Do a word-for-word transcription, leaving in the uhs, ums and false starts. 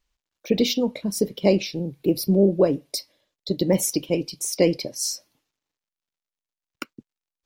Traditional classification gives more weight to domesticated status.